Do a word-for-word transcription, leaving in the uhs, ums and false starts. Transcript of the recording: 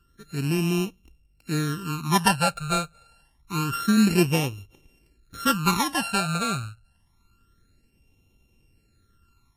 איננו, לא דבק בה שום רבב. עכשיו ברגע שאומרים